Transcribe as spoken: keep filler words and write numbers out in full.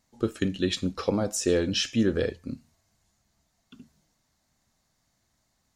befindlichen kommerziellen Spielwelten.